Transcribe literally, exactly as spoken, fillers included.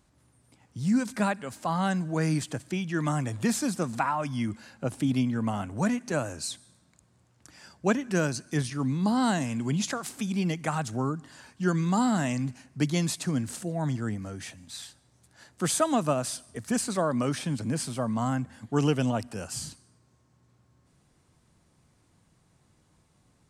You have got to find ways to feed your mind. And this is the value of feeding your mind. What it does, what it does is your mind, when you start feeding it God's word, your mind begins to inform your emotions. For some of us, if this is our emotions and this is our mind, we're living like this.